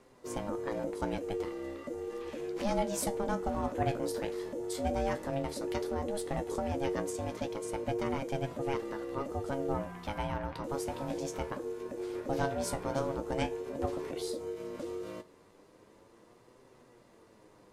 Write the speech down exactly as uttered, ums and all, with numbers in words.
C'est bon, un autre mieux de pétale. Rien ne dit cependant comment on peut les construire. Ce n'est d'ailleurs qu'en mille neuf cent quatre-vingt-douze que le premier diagramme symétrique à sept pétales a été découvert par Branko Grönborg, qui a d'ailleurs longtemps pensé qu'il n'existait pas. Aujourd'hui, cependant, on en connaît beaucoup plus.